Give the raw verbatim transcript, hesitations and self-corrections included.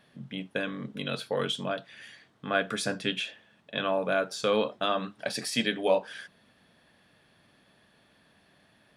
beat them, you know, as far as my my percentage and all that. So um, I succeeded well.